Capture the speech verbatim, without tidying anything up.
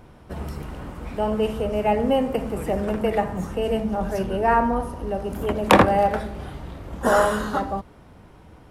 donde generalmente, especialmente las mujeres, nos relegamos, lo que tiene que ver con la